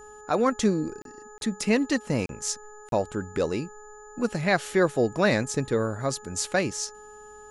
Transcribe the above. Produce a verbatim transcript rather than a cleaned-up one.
I want to... to tend to things," faltered Billy, with a half-fearful glance into her husband's face.